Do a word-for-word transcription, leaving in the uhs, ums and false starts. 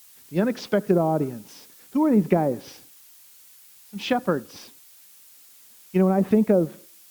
The unexpected audience. Who are these guys? Some shepherds. You know, when I think of